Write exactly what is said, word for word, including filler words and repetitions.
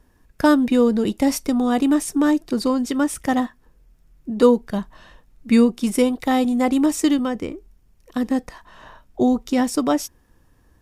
看病のいたしてもありますまいと存じますから、どうか病気全快になりまするまで、あなた大き遊ばし、